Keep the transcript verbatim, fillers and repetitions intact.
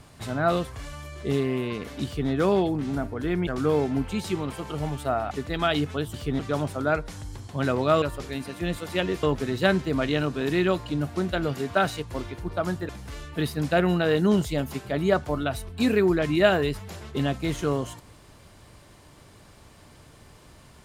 sanados. Eh, y generó una polémica, habló muchísimo. Nosotros vamos a este tema y es por eso que vamos a hablar con el abogado de las organizaciones sociales, todo querellante, Mariano Pedrero, quien nos cuenta los detalles, porque justamente presentaron una denuncia en Fiscalía por las irregularidades en aquellos